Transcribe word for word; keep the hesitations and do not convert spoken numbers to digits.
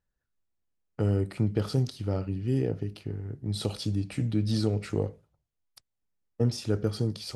euh, qu'une personne qui va arriver avec euh, une sortie d'études de dix ans, tu vois. Même si la personne qui sort